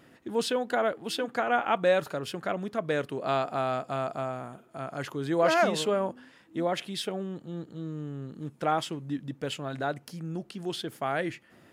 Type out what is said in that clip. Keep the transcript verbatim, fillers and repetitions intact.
E você é um cara, você é um cara aberto, cara. Você é um cara muito aberto a, a, a, a, às coisas. Eu acho é, que isso eu... é... Eu acho que isso é um, um, um traço de, de personalidade que no que você faz